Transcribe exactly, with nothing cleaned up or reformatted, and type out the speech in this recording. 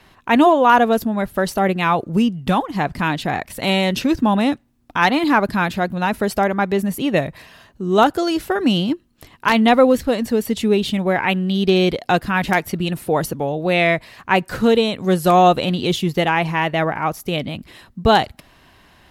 I know a lot of us, when we're first starting out, we don't have contracts. And truth moment, I didn't have a contract when I first started my business either. Luckily for me, I never was put into a situation where I needed a contract to be enforceable, where I couldn't resolve any issues that I had that were outstanding. But